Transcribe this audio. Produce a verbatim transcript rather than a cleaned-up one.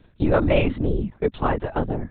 "You amaze me," replied the other.